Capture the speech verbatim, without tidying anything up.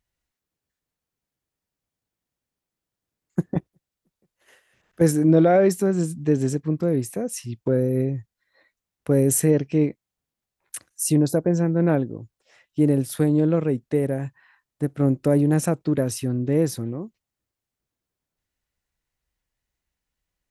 Pues no lo había visto desde, desde ese punto de vista. Sí puede, puede ser que si uno está pensando en algo y en el sueño lo reitera, de pronto hay una saturación de eso, ¿no?